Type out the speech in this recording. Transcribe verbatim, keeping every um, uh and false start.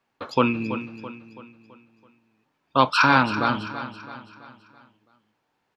คนรอบข้างบ้าง